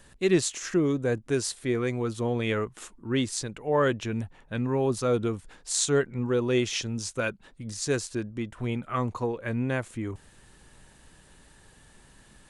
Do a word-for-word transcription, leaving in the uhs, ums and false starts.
It is true that this feeling was only of recent origin and rose out of certain relations that existed between uncle and nephew.